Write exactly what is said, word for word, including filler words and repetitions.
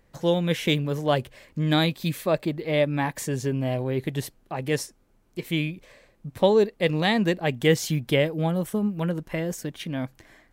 claw machine with like Nike fucking Air Maxes in there, where you could just, I guess, if you pull it and land it, I guess you get one of them, one of the pairs, which, you know,